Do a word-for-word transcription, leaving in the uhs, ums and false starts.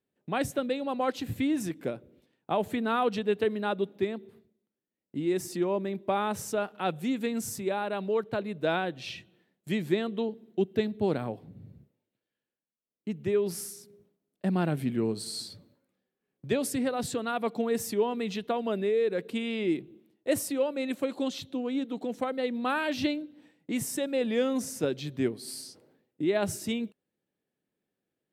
mas também uma morte física, ao final de determinado tempo. E esse homem passa a vivenciar a mortalidade, vivendo o temporal. E Deus é maravilhoso. Deus se relacionava com esse homem de tal maneira que esse homem ele foi constituído conforme a imagem e semelhança de Deus. E é assim